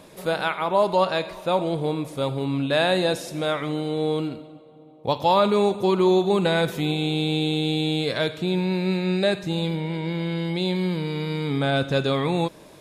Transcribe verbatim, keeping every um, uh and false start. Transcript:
فأعرض أكثرهم فهم لا يسمعون وقالوا قلوبنا في أكنة مما تدعون